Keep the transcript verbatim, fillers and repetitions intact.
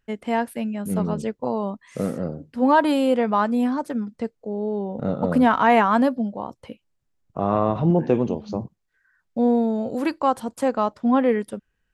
대학생이었어 음, 가지고 응, 응, 동아리를 많이 하진 못했고 응, 어, 응. 그냥 아예 안 해본 것 같아. 아, 한 번도 해본 적 없어? 어, 우리 과 자체가 동아리를 좀